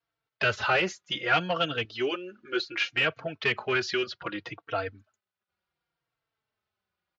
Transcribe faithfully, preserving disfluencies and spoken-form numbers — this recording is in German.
Das heißt, die ärmeren Regionen müssen Schwerpunkt der Kohäsionspolitik bleiben.